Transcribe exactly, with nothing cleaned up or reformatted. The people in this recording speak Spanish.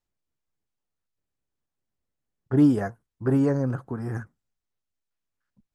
Brillan, brillan en la oscuridad.